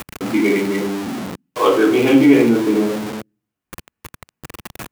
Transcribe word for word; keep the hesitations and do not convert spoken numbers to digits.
करेंगे और फिर अपनी हेल्प भी करेंगे उसके लिए।